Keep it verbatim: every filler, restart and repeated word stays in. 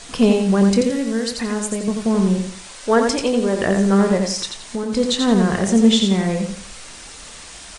King went two diverse paths lay before me, one to England as an artist, one to China as a missionary.